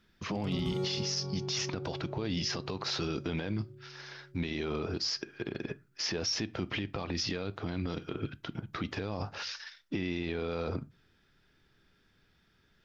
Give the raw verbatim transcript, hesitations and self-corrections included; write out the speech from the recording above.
Souvent, ils, ils, ils disent n'importe quoi, ils s'intoxent euh, eux-mêmes, mais euh, c'est c'est assez peuplé par les I A quand même, euh, t- Twitter. Et euh,